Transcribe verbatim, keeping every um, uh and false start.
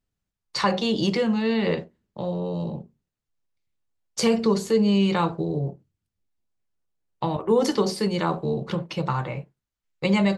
자기 이름을, 어, 잭 도슨이라고, 어, 로즈 도슨이라고 그렇게 말해. 왜냐면